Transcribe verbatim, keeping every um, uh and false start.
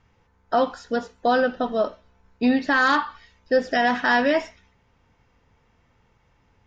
Oakes was born in Provo, Utah to Stella Harris.